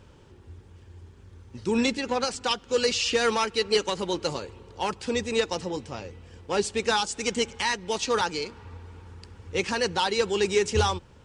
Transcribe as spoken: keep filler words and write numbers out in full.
দুর্নীতির কথা স্টার্ট করলে শেয়ার মার্কেট নিয়ে কথা বলতে হয়, অর্থনীতি নিয়ে কথা বলতে হয়। ওয়াইস স্পিকার, আজ থেকে ঠিক এক বছর আগে এখানে দাঁড়িয়ে বলে গিয়েছিলাম